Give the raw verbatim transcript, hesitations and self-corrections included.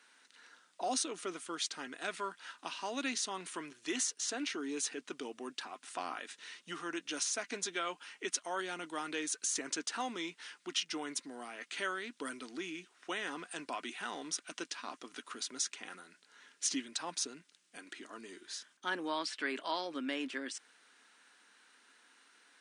Also, for the first time ever, a holiday song from this century has hit the Billboard Top five. You heard it just seconds ago. It's Ariana Grande's Santa Tell Me, which joins Mariah Carey, Brenda Lee, Wham, and Bobby Helms at the top of the Christmas canon. Stephen Thompson, N P R News. On Wall Street, all the majors